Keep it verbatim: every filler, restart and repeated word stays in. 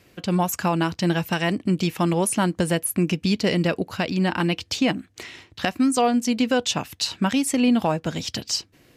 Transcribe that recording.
Wollte Moskau nach den Referenden die von Russland besetzten Gebiete in der Ukraine annektieren. Treffen sollen sie die Wirtschaft. Marie-Céline Roy berichtet.